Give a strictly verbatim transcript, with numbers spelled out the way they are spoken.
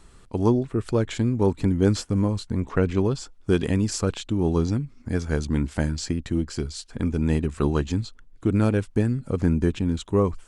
A little reflection will convince the most incredulous that any such dualism, as has been fancied to exist in the native religions, could not have been of indigenous growth.